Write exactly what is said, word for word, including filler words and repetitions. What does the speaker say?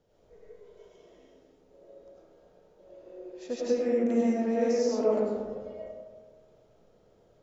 шестой юбилейный рейс сорок